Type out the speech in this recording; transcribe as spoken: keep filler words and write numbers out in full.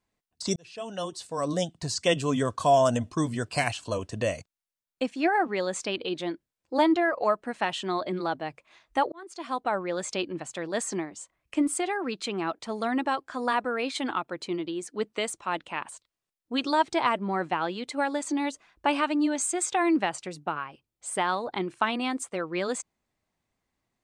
See the show notes for a link to schedule your call and improve your cash flow today. If you're a real estate agent, lender, or professional in Lubbock that wants to help our real estate investor listeners, consider reaching out to learn about collaboration opportunities with this podcast. We'd love to add more value to our listeners by having you assist our investors buy, sell, and finance their real estate.